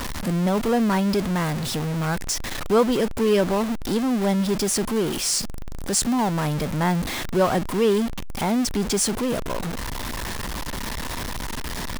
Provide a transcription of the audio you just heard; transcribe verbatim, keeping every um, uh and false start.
The nobler-minded man, he remarked, will be agreeable even when he disagrees. The small-minded man will agree and be disagreeable.